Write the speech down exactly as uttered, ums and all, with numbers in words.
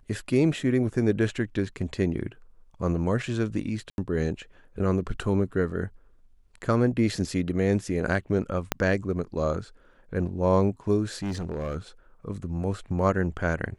If game shooting within the district is continued, on the marshes of the Eastern Branch and on the Potomac River, common decency demands the enactment of bag limit laws and long close season laws of the most modern pattern.